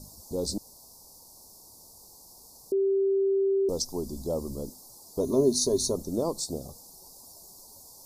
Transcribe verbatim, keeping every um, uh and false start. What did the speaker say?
does not trustworthy government. But let me say something else now.